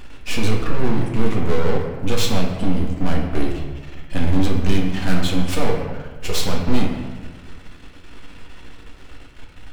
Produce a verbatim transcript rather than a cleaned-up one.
She's a pretty little girl, just like Eve might be, and he's a big, handsome fellow, just like me.